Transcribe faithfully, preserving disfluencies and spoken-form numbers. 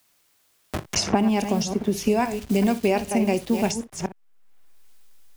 Espainiar konstituzioak denok behartzen gaitu gaztetxera.